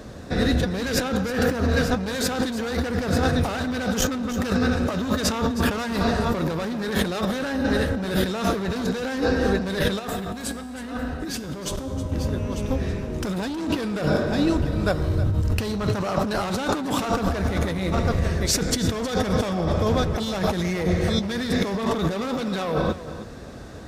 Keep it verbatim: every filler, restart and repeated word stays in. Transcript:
मेरे साथ बैठकर मेरे साथ एंजॉय कर कर आज मेरा दुश्मन बनकर अदू के साथ खड़ा है और गवाही मेरे खिलाफ दे रहा है, मेरे खिलाफ एविडेंस दे रहा है, मेरे खिलाफ विटनेस बन रहा है। इसलिए दोस्तों इसलिए दोस्तों तन्हाइयों के अंदर तन्हाइयों के अंदर कई मतलब अपने आज़ा को मुखातब करके कहें सच्ची तौबा करता हूँ, तौबा अल्लाह के लिए, मेरी तौबा पर गवाह बन जाओ।